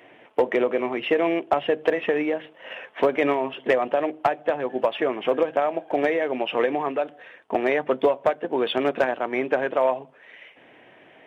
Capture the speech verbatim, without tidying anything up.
porque lo que nos hicieron hace trece días fue que nos levantaron actas de ocupación. Nosotros estábamos con ella como solemos andar con ellas por todas partes, porque son nuestras herramientas de trabajo,